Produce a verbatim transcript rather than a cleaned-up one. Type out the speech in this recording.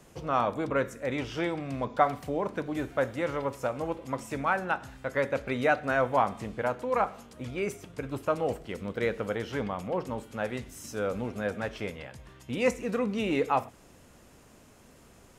Можно выбрать режим комфорт и будет поддерживаться, ну вот, максимально какая-то приятная вам температура. Есть предустановки внутри этого режима, можно установить нужное значение. Есть и другие авто.